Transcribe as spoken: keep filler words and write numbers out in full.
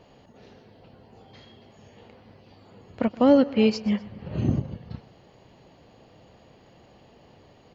Пропала песня.